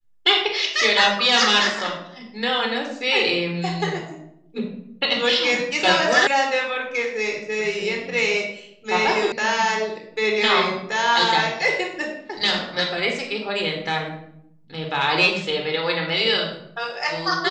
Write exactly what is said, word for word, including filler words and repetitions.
Geografía marzo. No, no sé. em, Porque empieza con- más grande porque se, se divide sí. entre Capaz medio que. oriental, medio No, ahí está. oriental. No, me parece que es oriental. Me parece, pero bueno, medio